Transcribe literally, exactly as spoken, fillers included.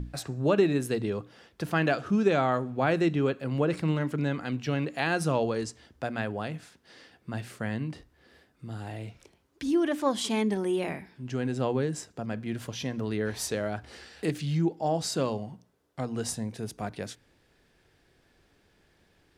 asked what it is they do, to find out who they are, why they do it, and what it can learn from them. I'm joined, as always, by my wife, my friend, my... beautiful chandelier. I'm joined, as always, by my beautiful chandelier, Sarah. If you also are listening to this podcast,